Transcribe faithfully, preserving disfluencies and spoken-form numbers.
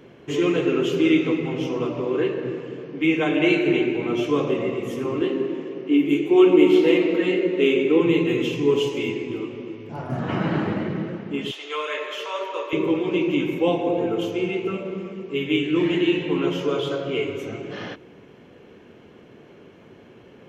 dello Spirito Consolatore, vi rallegri con la sua benedizione e vi colmi sempre dei doni del suo Spirito. Amen. Il Signore risorto vi comunichi il fuoco dello Spirito e vi illumini con la sua sapienza.